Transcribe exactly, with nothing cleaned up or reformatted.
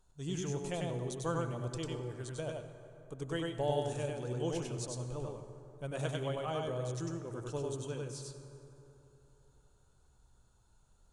The usual candle was burning on the table near his bed, but the great bald head lay motionless on the pillow, and the heavy white eyebrows drooped over closed lids.